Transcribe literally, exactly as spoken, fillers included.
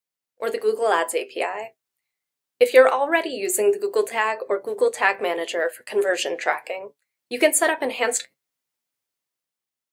or the Google Ads A P I. If you're already using the Google Tag or Google Tag Manager for conversion tracking, you can set up enhanced